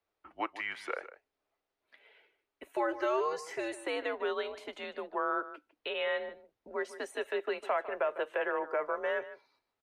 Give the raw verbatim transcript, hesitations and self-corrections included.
What do you say? For those who say they're willing to do the work, and we're specifically talking about the federal government,